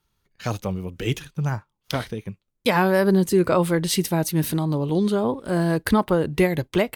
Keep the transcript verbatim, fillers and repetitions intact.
gaat het dan weer wat beter daarna? Vraagteken. Ja, we hebben het natuurlijk over de situatie met Fernando Alonso. Uh, knappe derde plek